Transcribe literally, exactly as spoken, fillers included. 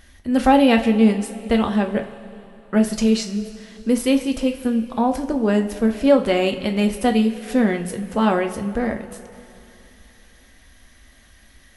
In the Friday afternoons, they don't have re- recitations. Miss Stacy takes them all to the woods for a field day, and they study ferns and flowers and birds.